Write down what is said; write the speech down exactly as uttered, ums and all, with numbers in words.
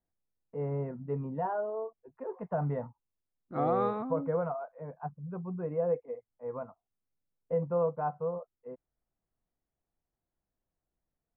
Eh, de mi lado, creo que también. Eh, Ah, porque, bueno, eh, hasta cierto punto diría de que, eh, bueno, en todo caso, eh,